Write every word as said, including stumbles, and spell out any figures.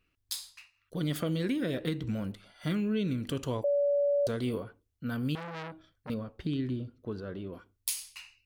Kwenye familia ya Edmund, Henry ni mtoto wa kuzaliwa na Mia ni wa pili kuzaliwa.